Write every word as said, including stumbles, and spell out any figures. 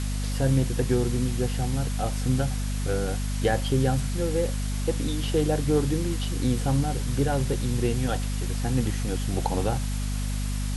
sosyal medyada gördüğümüz yaşamlar aslında e, gerçeği yansıtmıyor ve hep iyi şeyler gördüğümüz için insanlar biraz da imreniyor açıkçası. Sen ne düşünüyorsun bu konuda?